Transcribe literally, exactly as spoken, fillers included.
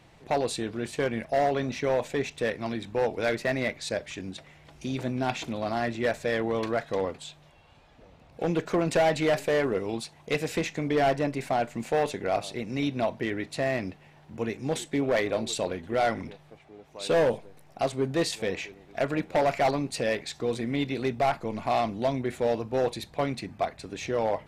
policy of returning all inshore fish taken on his boat without any exceptions, even national and I G F A world records. Under current I G F A rules, if a fish can be identified from photographs, it need not be retained, but it must be weighed on solid ground. So, as with this fish, every pollock Alan takes goes immediately back unharmed long before the boat is pointed back to the shore.